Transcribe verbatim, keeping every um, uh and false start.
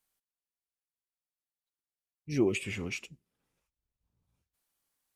Justo, justo.